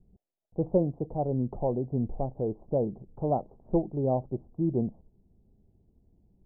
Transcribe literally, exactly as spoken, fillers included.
The Saints Academy College in Plateau State collapsed shortly after students